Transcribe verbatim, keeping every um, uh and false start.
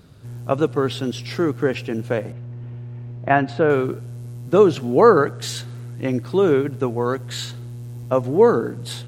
of the person's true Christian faith. And so those works include the works of words.